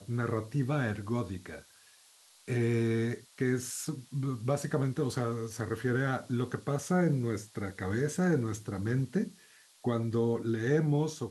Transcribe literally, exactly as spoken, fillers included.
narrativa ergódica, eh, que es b- básicamente, o sea, se refiere a lo que pasa en nuestra cabeza, en nuestra mente, cuando leemos o